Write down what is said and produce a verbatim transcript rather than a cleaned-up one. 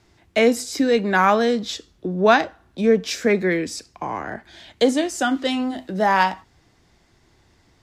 is to acknowledge what your triggers are. Is there something that